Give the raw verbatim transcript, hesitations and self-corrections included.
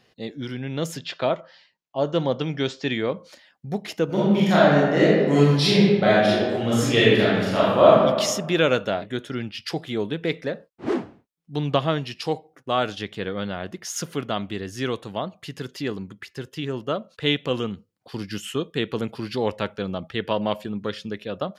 e, ürünü nasıl çıkar adım adım gösteriyor. Bu kitabın bir tane de öncü bence okunması gereken bir kitap var. İkisi bir arada götürünce çok iyi oluyor. Bekle. Bunu daha önce çoklarca kere önerdik. Sıfırdan bire, Zero to One. Peter Thiel'in. Bu Peter Thiel da PayPal'ın kurucusu. PayPal'ın kurucu ortaklarından. PayPal mafyanın başındaki adam.